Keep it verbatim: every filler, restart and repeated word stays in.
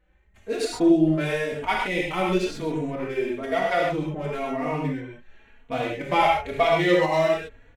It's cool, man. I can't. I listen to it for what it is. Like I've gotten to a point now where I don't even like if I if I hear of an artist